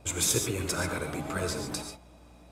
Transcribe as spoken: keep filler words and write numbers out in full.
As recipient, I gotta be present.